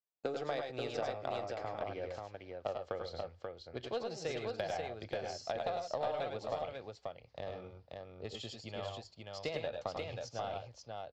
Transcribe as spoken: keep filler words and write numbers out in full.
Those are my opinions on the comedy of Frozen. Which wasn't to say it was bad, because I thought a lot of it was funny. And it's just, you know, stand-up funny. It's not